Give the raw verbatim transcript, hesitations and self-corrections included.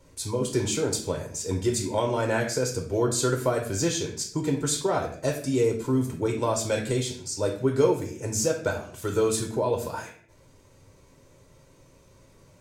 to most insurance plans and gives you online access to board-certified physicians who can prescribe F D A-approved weight loss medications like Wegovy and Zepbound for those who qualify.